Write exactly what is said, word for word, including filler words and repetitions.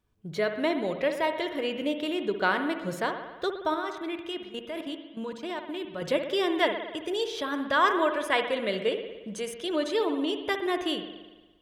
जब मैं मोटरसाइकिल खरीदने के लिए दुकान में घुसा तो पाँच मिनट के भीतर ही मुझे अपने बजट के अंदर इतनी शानदार मोटरसाइकिल मिल गई जिसकी मुझे उम्मीद तक न थी।